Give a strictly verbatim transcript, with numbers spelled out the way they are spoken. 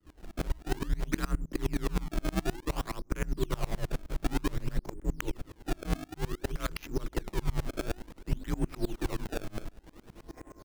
grande ora prendo da ecco appunto ora ci guardiamo di più su